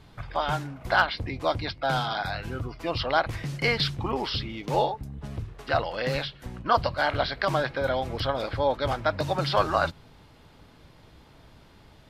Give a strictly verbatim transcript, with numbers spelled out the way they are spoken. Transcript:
fantástico. Aquí está la erupción solar exclusivo. Ya lo ves. No tocar las escamas de este dragón gusano de fuego queman tanto como el sol, ¿no?